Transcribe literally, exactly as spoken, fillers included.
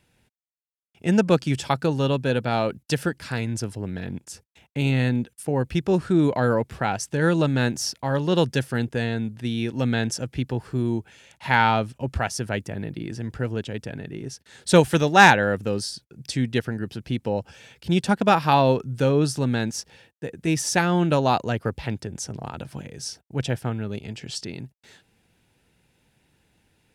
In the book, you talk a little bit about different kinds of lament. And for people who are oppressed, their laments are a little different than the laments of people who have oppressive identities and privileged identities. So for the latter of those two different groups of people, can you talk about how those laments, they sound a lot like repentance in a lot of ways, which I found really interesting.